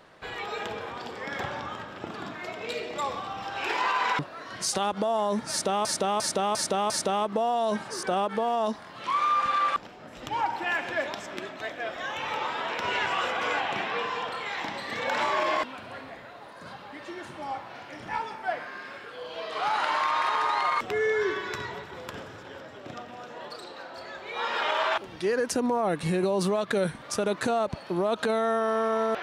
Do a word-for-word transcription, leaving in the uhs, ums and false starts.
Stop ball. Stop, stop, stop, stop, stop ball. Stop ball. Get it to Mark. Here goes Rucker to the cup. Rucker.